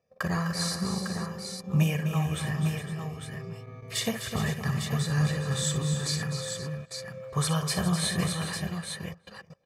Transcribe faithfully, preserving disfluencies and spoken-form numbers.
Krásnou, krásnou, mírnou zemi, všechno je tam ozářeno sluncem, pozlaceno světlem.